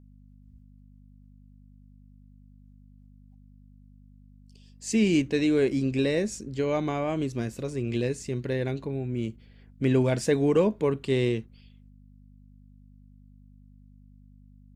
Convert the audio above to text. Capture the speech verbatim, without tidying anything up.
Sí, te digo, inglés, yo amaba a mis maestras de inglés, siempre eran como mi, mi lugar seguro porque